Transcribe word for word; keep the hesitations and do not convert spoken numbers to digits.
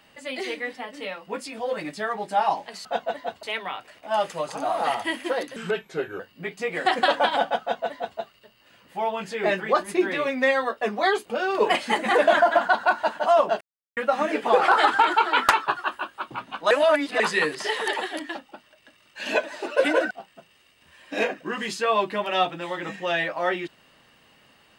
It's a Jigger tattoo. What's he holding? A terrible towel. A sh shamrock. Oh, close enough. Ah, right. McTigger. McTigger. four one two, and what's he doing there? And where's Pooh? Oh, you're the honey pot. Like one of you guys is. Ruby Soho coming up, and then we're going to play Are You...